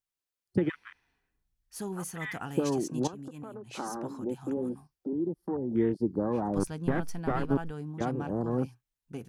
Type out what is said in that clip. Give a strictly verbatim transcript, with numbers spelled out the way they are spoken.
Souviselo to ale ještě s něčím jiným než s pochody hormonů. V posledním roce nabývala dojmu, že Markovi by